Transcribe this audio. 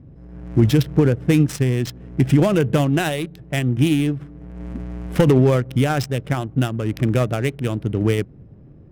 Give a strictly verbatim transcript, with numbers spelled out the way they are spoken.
We just put a thing says, if you want to donate and give for the work, here's the account number. You can go directly onto the web